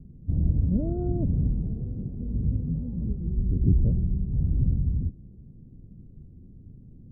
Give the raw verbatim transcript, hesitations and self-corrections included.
J'étais con.